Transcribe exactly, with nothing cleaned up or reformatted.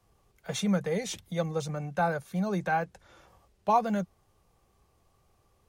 Així mateix, i amb l'esmentada finalitat, poden